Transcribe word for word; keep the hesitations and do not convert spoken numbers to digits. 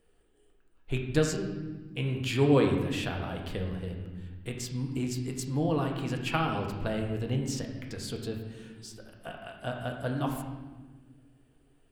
He doesn't enjoy the shall I kill him. It's it's, it's more like he's a child playing with an insect, a sort of a, a, a, a loft,